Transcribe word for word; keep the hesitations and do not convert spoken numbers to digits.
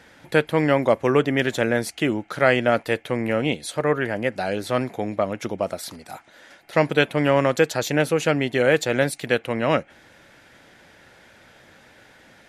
대통령과 볼로디미르 젤렌스키 우크라이나 대통령이 서로를 향해 날선 공방을 주고받았습니다. 트럼프 대통령은 어제 자신의 소셜미디어에 젤렌스키 대통령을